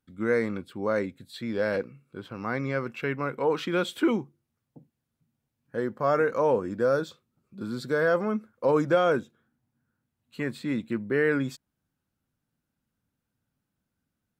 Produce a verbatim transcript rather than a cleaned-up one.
gray and it's white. You can see that. Does Hermione have a trademark? Oh, she does too. Harry Potter. Oh, he does. Does this guy have one? Oh, he does. You can't see it. You can barely see.